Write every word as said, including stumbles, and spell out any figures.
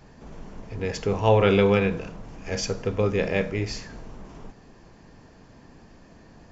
and as to how relevant and acceptable their App is